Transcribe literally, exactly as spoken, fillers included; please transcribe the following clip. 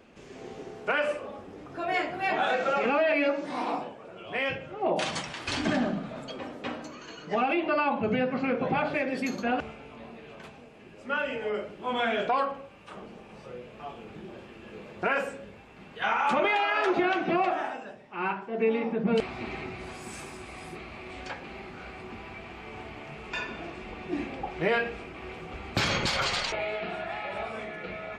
Press! Kom igen, kom igen! Hela vägen! Ner! Ja. Våra vita lampor blir ett försök på parsled i sista. Smäll in nu! Kom igen! Start! Press! Ja! Kom igen, kämpa! Ah, det blir lite för... Ner!